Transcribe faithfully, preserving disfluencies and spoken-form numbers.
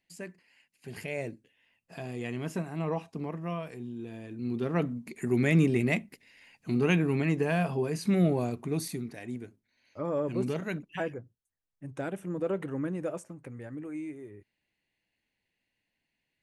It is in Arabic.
نفسك في الخيال. آه يعني مثلا انا رحت مره ال- المدرج الروماني اللي هناك. المدرج الروماني ده هو اسمه آه، كولوسيوم تقريبا. اه اه بص المدرج ده حاجة. انت عارف المدرج الروماني ده اصلا كان بيعملوا ايه؟